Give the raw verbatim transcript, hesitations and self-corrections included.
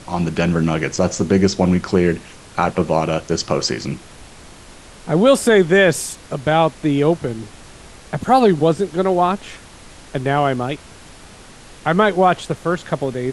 on the Denver Nuggets. That's the biggest one we cleared at Bovada this postseason. I will say this about the Open. I probably wasn't going to watch, and now I might. I might watch the first couple of days.